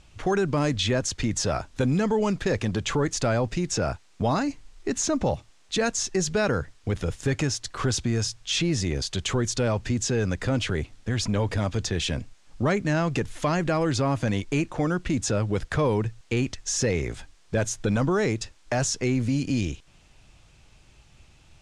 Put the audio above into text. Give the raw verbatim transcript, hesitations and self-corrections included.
Ported by Jets Pizza, the number one pick in Detroit-style pizza. Why? It's simple. Jets is better. With the thickest, crispiest, cheesiest Detroit-style pizza in the country, there's no competition. Right now, get five dollars off any eight-corner pizza with code eight save. That's the number eight, S A V E.